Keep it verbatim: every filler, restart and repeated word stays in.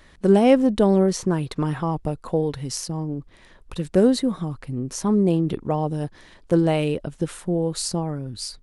The Lay of the Dolorous Knight my harper called his song, but of those who hearkened, some named it rather the Lay of the Four Sorrows.